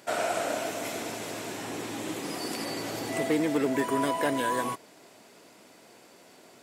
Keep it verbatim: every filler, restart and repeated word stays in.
Tapi ini belum digunakan ya, yang